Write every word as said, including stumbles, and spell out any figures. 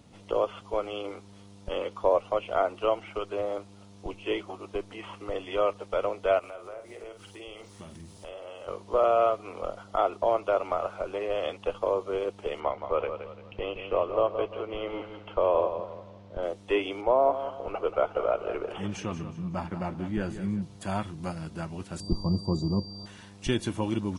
داس کنیم کارهاش انجام شده، بودجه حدود بیست میلیارد برای اون در نظر گرفتیم و الان در مرحله انتخاب پیمانکاره که انشالله بتونیم تا دی ماه اون به بهره برداری برسیم. انشالله بهره برداری از این طرح و در واقع تصدیق خانه فاضلاب چه اتفاقی رو به